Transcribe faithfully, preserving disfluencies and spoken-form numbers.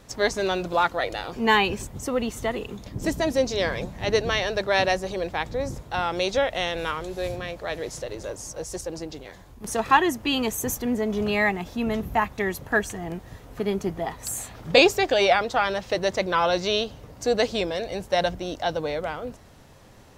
person on the block right now. Nice. So what are you studying? Systems engineering. I did my undergrad as a human factors uh, major, and now I'm doing my graduate studies as a systems engineer. So how does being a systems engineer and a human factors person fit into this? Basically, I'm trying to fit the technology to the human instead of the other way around.